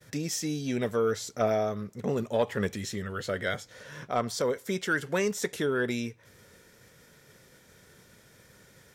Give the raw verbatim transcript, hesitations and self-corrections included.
D C universe, um, well, an alternate D C universe, I guess. Um, so it features Wayne Security